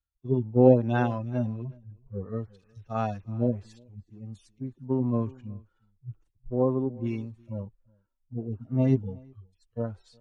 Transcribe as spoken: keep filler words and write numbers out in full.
Little boy now and then looking for Earth's eyes moist with the unspeakable emotion which the poor little being felt, but was unable to express.